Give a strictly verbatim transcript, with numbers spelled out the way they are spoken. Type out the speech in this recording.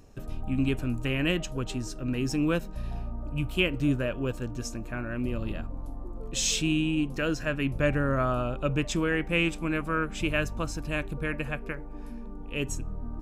You can give him Vantage, which he's amazing with. You can't do that with a distant counter Amelia. She does have a better uh, obituary page whenever she has plus attack compared to Hector. It's